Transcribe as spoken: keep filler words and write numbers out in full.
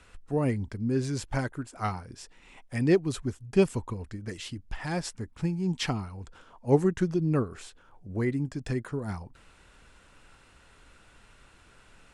sprang to Missus Packard's eyes, and it was with difficulty that she passed the clinging child over to the nurse waiting to take her out.